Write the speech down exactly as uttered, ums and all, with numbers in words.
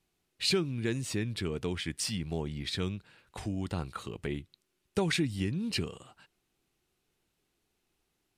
圣人贤者都是寂寞一生，枯淡可悲，倒是隐者